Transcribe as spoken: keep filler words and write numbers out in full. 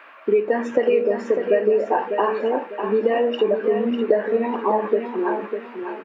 Il est installé dans cette vallée à Arey, village de la commune d'Arey en Vietnam.